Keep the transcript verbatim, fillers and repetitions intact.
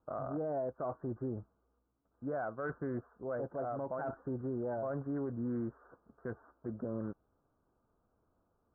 Uh, yeah, it's all C G. Yeah, versus like, it's like uh, mocap C G, yeah. Bungie would use just the game